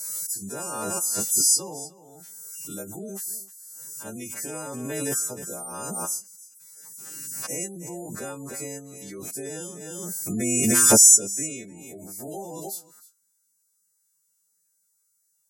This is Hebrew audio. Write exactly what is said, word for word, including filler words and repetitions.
דעת חצצו לגוף הנקרא מלך הדעת, אין בו גם כן יותר מן חסדים וגבורות